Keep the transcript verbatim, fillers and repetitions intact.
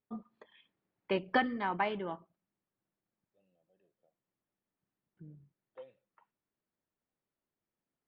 Cái cân nào bay được? Cân nào bay được hả? Ừ. Cân.